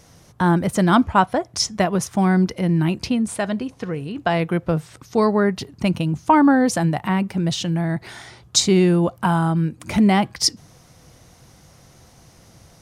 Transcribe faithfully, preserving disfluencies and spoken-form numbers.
Um, it's a nonprofit that was formed in nineteen seventy-three by a group of forward-thinking farmers and the Ag Commissioner to um, connect